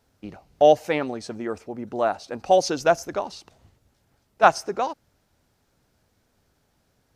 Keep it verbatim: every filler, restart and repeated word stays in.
all families of the earth will be blessed. And Paul says that's the gospel. That's the gospel.